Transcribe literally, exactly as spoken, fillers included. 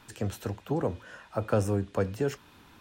структурам оказывает поддержку